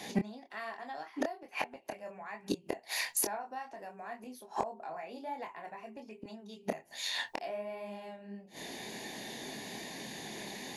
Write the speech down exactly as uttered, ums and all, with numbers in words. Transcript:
جميل. آآ أنا واحدة بتحب التجمُّعات جدًا، سواء بقى التجمُّعات دي صحاب أو عيلة، لأ أنا باحب الاتنين جدًا. آمم